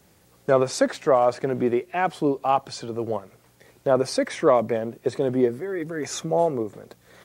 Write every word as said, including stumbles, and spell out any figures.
Now the sixth draw is going to be the absolute opposite of the one. Now the sixth draw bend is going to be a very, very small movement.